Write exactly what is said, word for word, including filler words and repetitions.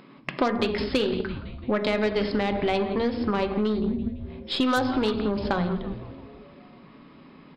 For Dick's sake, whatever this mad blankness might mean, she must make no sign.